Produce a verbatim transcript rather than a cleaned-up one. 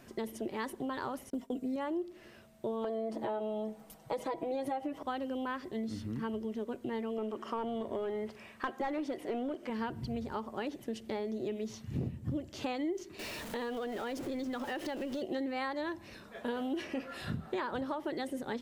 das zum ersten Mal auszuprobieren. Und ähm, es hat mir sehr viel Freude gemacht und ich mhm. habe gute Rückmeldungen bekommen und habe dadurch jetzt den Mut gehabt, mich auch euch zu stellen, die ihr mich gut kennt ähm, und euch, denen ich noch öfter begegnen werde. Ähm, ja, und hoffe, dass es euch